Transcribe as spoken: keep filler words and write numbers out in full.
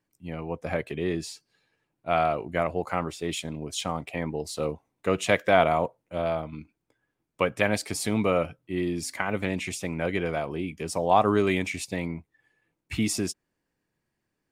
you know, what the heck it is. Uh, we got a whole conversation with Sean Campbell, so go check that out. Um, but Dennis Kasumba is kind of an interesting nugget of that league. There's a lot of really interesting pieces